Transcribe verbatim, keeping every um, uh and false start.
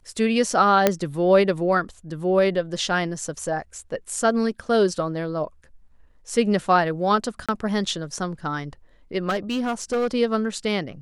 studious eyes devoid of warmth, devoid of the shyness of sex, that suddenly closed on their look, signified a want of comprehension of some kind. It might be hostility of understanding.